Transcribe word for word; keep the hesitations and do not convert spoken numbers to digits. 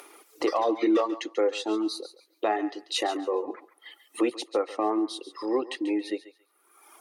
They all belong to Pearson's band Jambo, which performs roots music.